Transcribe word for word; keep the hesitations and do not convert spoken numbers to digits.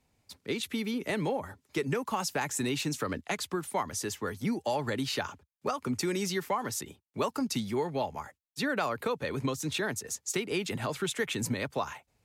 H P V, and more. Get no-cost vaccinations from an expert pharmacist where you already shop. Welcome to an easier pharmacy. Welcome to your Walmart. zero dollars copay with most insurances. State age and health restrictions may apply.